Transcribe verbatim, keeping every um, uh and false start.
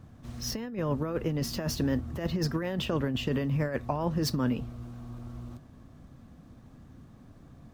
Samuel wrote in his testament that his grandchildren should inherit all his money.